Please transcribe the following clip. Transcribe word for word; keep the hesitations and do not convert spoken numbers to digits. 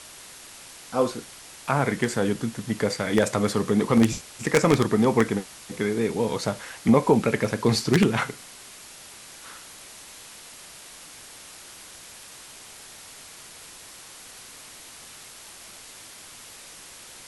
Ah, o sea, ah, riqueza, yo te entendí casa y hasta me sorprendió. Cuando dijiste casa me sorprendió porque me quedé de wow, o sea, no comprar casa, construirla.